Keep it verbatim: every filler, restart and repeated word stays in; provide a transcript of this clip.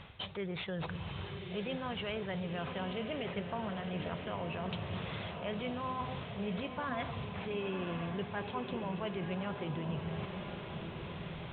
acheter des choses. Il dit non, joyeux anniversaire. J'ai dit mais c'est pas mon anniversaire aujourd'hui. Elle dit non, ne dis pas, hein, c'est le patron qui m'envoie de venir te donner.